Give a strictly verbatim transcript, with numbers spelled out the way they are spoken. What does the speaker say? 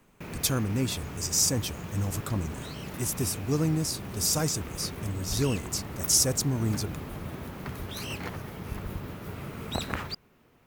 Determination is essential in overcoming them. It's this willingness, decisiveness, and resilience that sets Marines apart.